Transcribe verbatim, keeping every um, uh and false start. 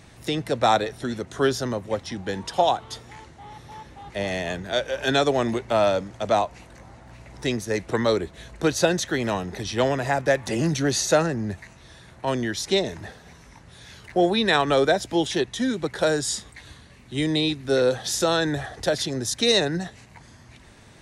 think about it through the prism of what you've been taught. And uh, another one uh, about things they promoted. Put sunscreen on because you don't want to have that dangerous sun on your skin. Well, we now know that's bullshit too, because you need the sun touching the skin